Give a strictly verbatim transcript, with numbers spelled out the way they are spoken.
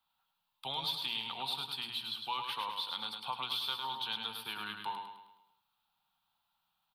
Bornstein also teaches workshops and has published several gender theory books.